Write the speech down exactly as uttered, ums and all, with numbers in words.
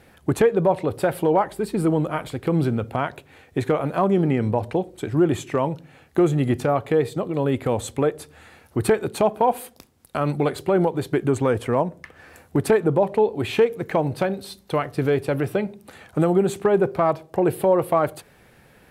We take the bottle of Teflowax. This is the one that actually comes in the pack. It's got an aluminium bottle, so it's really strong. Goes in your guitar case, it's not going to leak or split. We take the top off, and we'll explain what this bit does later on. We take the bottle, we shake the contents to activate everything, and then we're going to spray the pad probably four or five times.